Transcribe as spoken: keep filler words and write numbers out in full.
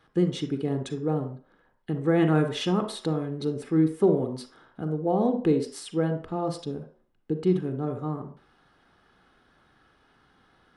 Then she began to run, and ran over sharp stones and through thorns, and the wild beasts ran past her, but did her no harm.